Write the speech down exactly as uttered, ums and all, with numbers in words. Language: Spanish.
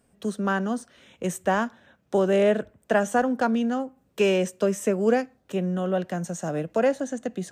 tus manos está poder trazar un camino que estoy segura que no lo alcanzas a ver. Por eso es este episodio.